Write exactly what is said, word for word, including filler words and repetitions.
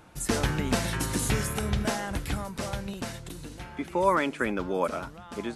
Before entering the water, it is